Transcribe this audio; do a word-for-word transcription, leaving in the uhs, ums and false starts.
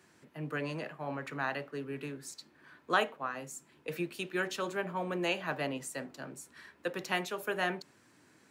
and bringing it home are dramatically reduced. Likewise, if you keep your children home when they have any symptoms, the potential for them